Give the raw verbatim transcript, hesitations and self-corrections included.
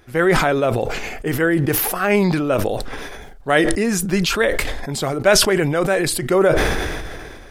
very high level, a very defined level, right, is the trick. And so the best way to know that is to go to